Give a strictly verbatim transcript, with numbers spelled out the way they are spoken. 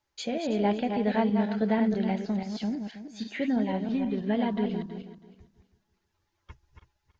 est la cathédrale Notre-Dame de l'Assomption, située dans la ville de Valladolid.